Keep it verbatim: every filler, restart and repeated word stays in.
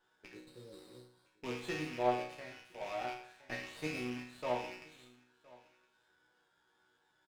were sitting by the campfire and singing songs.